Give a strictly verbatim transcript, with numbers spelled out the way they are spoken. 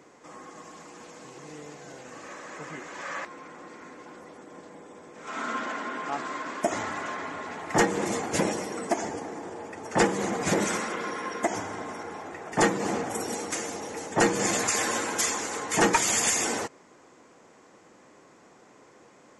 出去。啊。